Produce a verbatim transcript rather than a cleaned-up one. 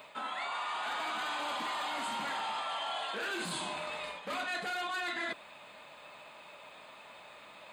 Isso!